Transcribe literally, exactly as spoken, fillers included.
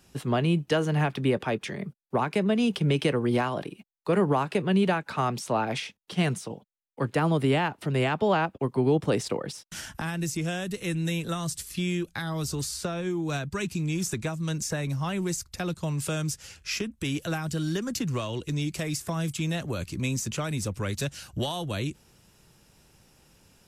This money doesn't have to be a pipe dream. Rocket Money can make it a reality. Go to rocketmoney.com slash cancel or download the app from the Apple app or Google Play stores. And as you heard in the last few hours or so, uh, breaking news, the government saying high-risk telecom firms should be allowed a limited role in the U K's five G network. It means the Chinese operator, Huawei,